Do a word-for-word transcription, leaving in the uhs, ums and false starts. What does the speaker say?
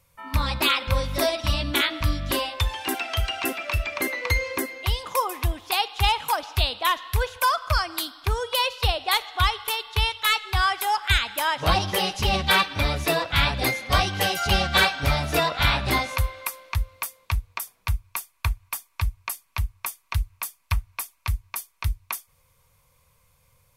مادر بزرگ من میگه این خروسه چه خوش صداست، گوش بکنید توی صداش وای که چقدر ناز و اداست، وای که چقدر ناز و اداست، وای که چقدر ناز و اداست.